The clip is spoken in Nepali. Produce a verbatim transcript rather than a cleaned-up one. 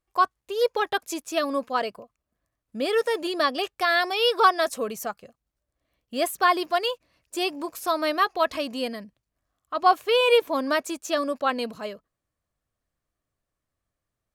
कति पटक चिच्याउनु परेको! मेरो त दिमागले कामै गर्न छोडिसक्यो। यसपालि पनि चेकबुक समयमा पठाइदिएनन्। अब फेरि फोनमा चिच्याउनु पर्ने भयो।